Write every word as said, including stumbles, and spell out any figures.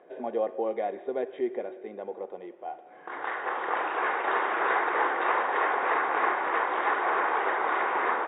Magyar Polgári Szövetség, Kereszténydemokrata Néppárt.